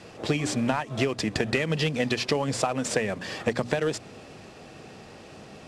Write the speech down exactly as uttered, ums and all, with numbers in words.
pleads not guilty to damaging and destroying Silent Sam, a Confederate